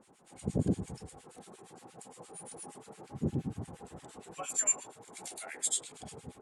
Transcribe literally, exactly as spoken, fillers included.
Let's go. Thanks.